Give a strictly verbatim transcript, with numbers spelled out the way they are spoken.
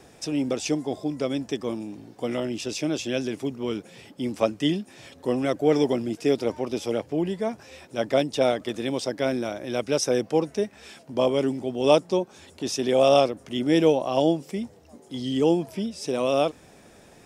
Es una inversión conjuntamente con, con la Organización Nacional del Fútbol Infantil, con un acuerdo con el Ministerio de Transportes y Obras Públicas. La cancha que tenemos acá en la, en la Plaza de Deporte va a haber un comodato que se le va a dar primero a ONFI y ONFI se la va a dar